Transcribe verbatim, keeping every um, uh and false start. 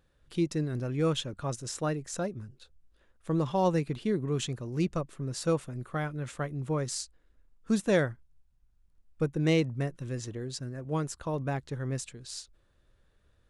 Keaton and Alyosha caused a slight excitement. From the hall they could hear Grushenka leap up from the sofa and cry out in a frightened voice, "Who's there?" But the maid met the visitors and at once called back to her mistress.